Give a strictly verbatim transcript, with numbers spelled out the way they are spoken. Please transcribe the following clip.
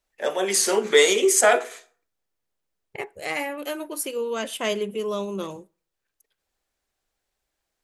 É uma lição bem, sabe? É, é, eu não consigo achar ele vilão, não.